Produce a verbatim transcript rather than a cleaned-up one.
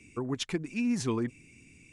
which could easily